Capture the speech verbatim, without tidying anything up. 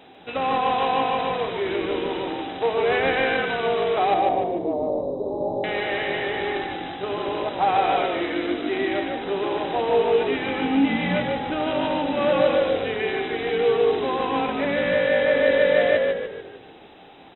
Love you forever. To have you dear, to hold you near, to worship you forever.